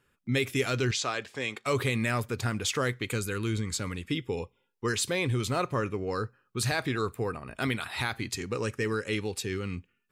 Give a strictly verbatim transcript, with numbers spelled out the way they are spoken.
make the other side think, okay, now's the time to strike because they're losing so many people. Whereas Spain, who was not a part of the war, was happy to report on it. I mean, not happy to, but like they were able to. And